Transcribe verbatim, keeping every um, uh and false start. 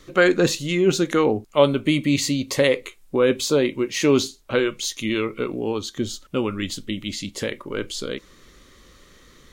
about this years ago on the B B C Tech website, which shows how obscure it was, because no one reads the B B C Tech website.